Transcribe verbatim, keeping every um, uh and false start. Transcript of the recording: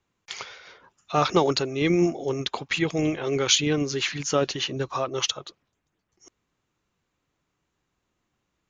Aachener Unternehmen und Gruppierungen engagieren sich vielseitig in der Partnerstadt.